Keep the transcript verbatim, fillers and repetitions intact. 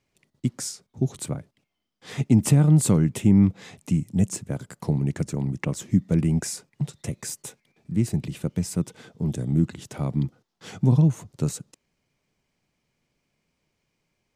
x hoch zwei. In CERN soll Tim die Netzwerkkommunikation mittels Hyperlinks und Text wesentlich verbessert und ermöglicht haben, worauf das